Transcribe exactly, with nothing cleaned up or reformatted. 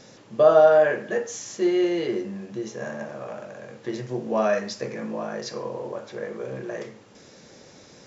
but let's say in this uh Facebook wise Instagram wise or whatsoever like